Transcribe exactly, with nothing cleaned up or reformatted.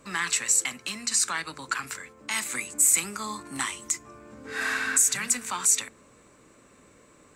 mattress and indescribable comfort every single night. Stearns and Foster.